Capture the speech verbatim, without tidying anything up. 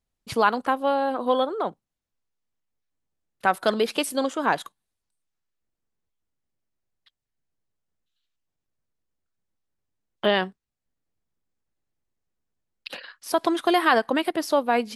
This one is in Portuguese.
Lá não tava rolando, não. Tava ficando meio esquecido no churrasco. É. Só toma escolha errada. Como é que a pessoa vai